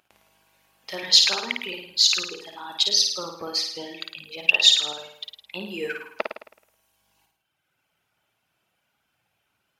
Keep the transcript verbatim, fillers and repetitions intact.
The restaurant claims to be the largest purpose-built Indian restaurant in Europe.